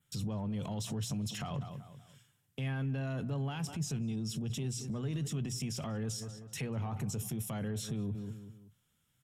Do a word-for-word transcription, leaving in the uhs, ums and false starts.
as well, and they also were someone's child. And uh, the last piece of news, which is related to a deceased artist, Taylor Hawkins of Foo Fighters, who